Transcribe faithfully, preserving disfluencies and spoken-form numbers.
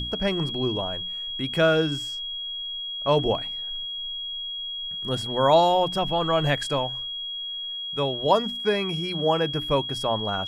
the Penguins' blue line, because, oh boy. Listen, we're all tough on Ron Hextall. The one thing he wanted to focus on last